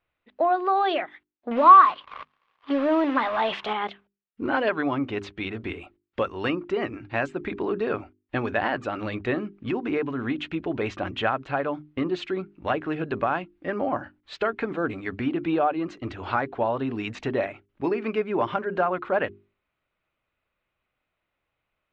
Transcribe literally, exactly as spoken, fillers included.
Or a lawyer. Why? You ruined my life, Dad. Not everyone gets B two B, but LinkedIn has the people who do. And with ads on LinkedIn, you'll be able to reach people based on job title, industry, likelihood to buy, and more. Start converting your B two B audience into high-quality leads today. We'll even give you a one hundred dollars credit.